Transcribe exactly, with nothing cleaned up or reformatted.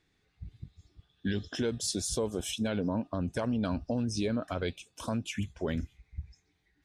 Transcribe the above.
Le club se sauve finalement en terminant onzième avec trente-huit points.